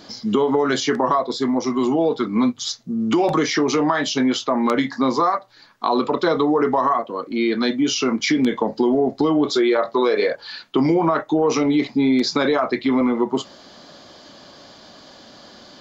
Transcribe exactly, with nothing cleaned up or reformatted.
Доволі ще багато собі можу дозволити. Добре, що вже менше, ніж там рік назад, але проте доволі багато. І найбільшим чинником впливу, впливу це і артилерія. Тому на кожен їхній снаряд, який вони випускають,